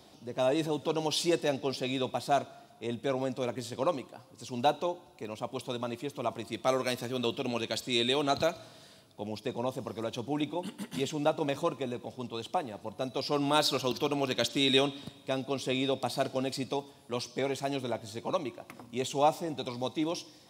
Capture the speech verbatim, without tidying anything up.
De cada diez autónomos, siete han conseguido pasar el peor momento de la crisis económica. Este es un dato que nos ha puesto de manifiesto la principal organización de autónomos de Castilla y León, A T A, como usted conoce porque lo ha hecho público, y es un dato mejor que el del conjunto de España. Por tanto, son más los autónomos de Castilla y León que han conseguido pasar con éxito los peores años de la crisis económica. Y eso hace, entre otros motivos,